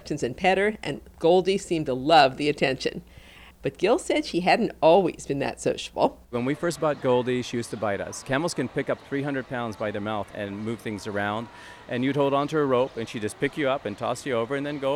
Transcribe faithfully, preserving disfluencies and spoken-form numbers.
and pet her, and Goldie seemed to love the attention. But Gil said she hadn't always been that sociable. When we first bought Goldie, she used to bite us. Camels can pick up three hundred pounds by their mouth and move things around. And you'd hold onto a rope, and she'd just pick you up and toss you over and then go